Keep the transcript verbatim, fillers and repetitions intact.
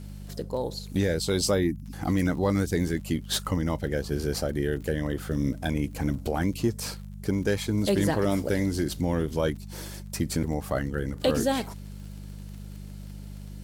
the goals. Yeah, so it's like, I mean, one of the things that keeps coming up, I guess, is this idea of getting away from any kind of blanket conditions exactly. being put on things. It's more of like teaching a more fine-grained approach. Exactly.